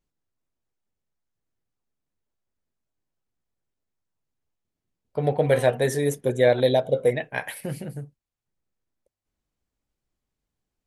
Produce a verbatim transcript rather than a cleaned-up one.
Como conversar de eso y después llevarle la proteína. Ah.